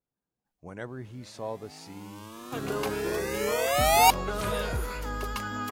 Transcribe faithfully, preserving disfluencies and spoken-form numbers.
Whenever he saw the sea,